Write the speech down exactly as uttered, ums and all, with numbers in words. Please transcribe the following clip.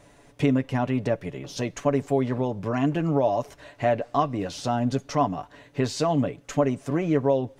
Pima County deputies say twenty-four-year-old Brandon Roth had obvious signs of trauma. His cellmate, twenty-three-year-old